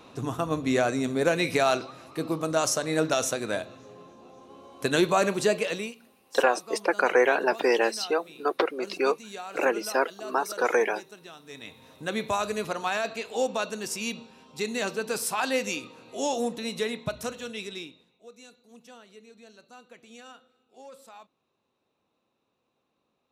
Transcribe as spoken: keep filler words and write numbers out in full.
तमाम अंबिया दी। मेरा नहीं ख्याल कि कोई बंदा आसानी नाल दस सकदा है। ते नबी पाक ने पूछा कि Ali, tras esta carrera la federación no permitió realizar más carreras। नबी पाक ने फरमाया कि ओ बदनसीब जिन्हें हजरत साले दी ओ ऊंटनी जड़ी पत्थर चो निकली ओदियां कूंचां यानी ओदियां लत्तां कटियां ओ साब